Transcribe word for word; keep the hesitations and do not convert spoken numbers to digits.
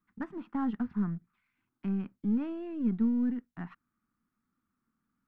بس محتاج أفهم آه ليه يدور